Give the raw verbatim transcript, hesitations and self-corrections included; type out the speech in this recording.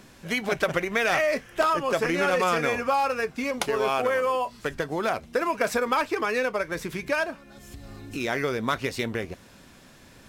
Tipo esta primera Estamos, esta señores, primera mano. En el bar de Tiempo Qué de bárbaro. Juego. Espectacular. ¿Tenemos que hacer magia mañana para clasificar? Y algo de magia siempre hay que